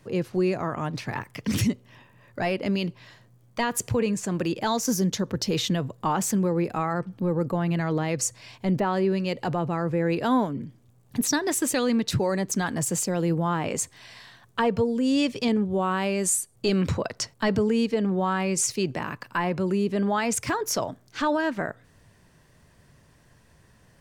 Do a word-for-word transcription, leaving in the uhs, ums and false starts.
if we are on track, right? I mean, that's putting somebody else's interpretation of us and where we are, where we're going in our lives, and valuing it above our very own. It's not necessarily mature and it's not necessarily wise. I believe in wise input. I believe in wise feedback. I believe in wise counsel. However,